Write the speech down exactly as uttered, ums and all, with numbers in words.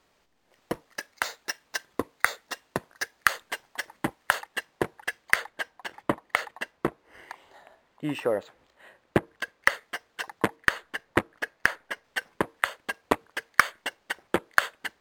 И еще раз.